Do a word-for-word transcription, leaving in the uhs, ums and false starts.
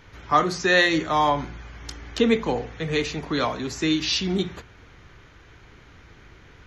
how to say um, chemical in Haitian Creole. You say chimique.